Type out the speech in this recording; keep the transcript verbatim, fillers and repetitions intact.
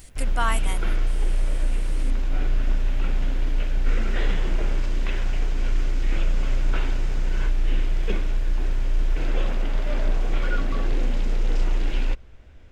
Goodbye, then.